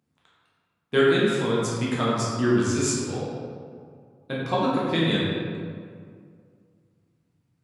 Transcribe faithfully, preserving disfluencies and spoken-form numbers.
Their influence becomes irresistible. And public opinion